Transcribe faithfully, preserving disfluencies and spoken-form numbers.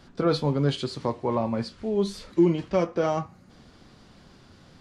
Trebuie să mă gândesc ce să fac cu ăla, am mai spus. Unitatea